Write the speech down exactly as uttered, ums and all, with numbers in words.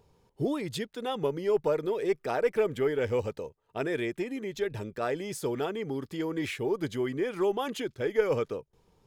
હું ઇજિપ્તના મમીઓ પરનો એક કાર્યક્રમ જોઈ રહ્યો હતો અને રેતીની નીચે ઢંકાયેલી સોનાની મૂર્તિઓની શોધ જોઈને રોમાંચિત થઈ ગયો હતો.